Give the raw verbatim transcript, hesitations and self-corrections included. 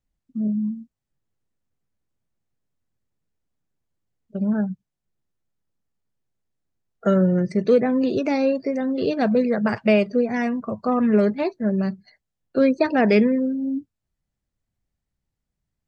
Ừm, đúng rồi. Ờ, thì tôi đang nghĩ đây, tôi đang nghĩ là bây giờ bạn bè tôi ai cũng có con lớn hết rồi mà. Tôi chắc là đến